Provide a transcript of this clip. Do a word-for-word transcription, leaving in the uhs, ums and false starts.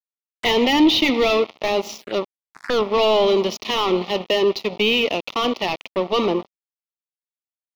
And then she wrote, as uh, her role in this town had been to be a contact for women.